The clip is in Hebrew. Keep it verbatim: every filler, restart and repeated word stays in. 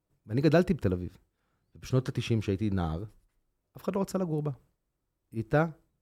ואני גדלתי בתל אביב. ובשנות ה-תשעים שהייתי נער, אף אחד לא רצה לגור בה. היא הייתה